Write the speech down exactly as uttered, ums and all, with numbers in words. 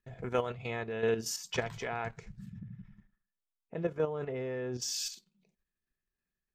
villain hand is Jack Jack. And the villain is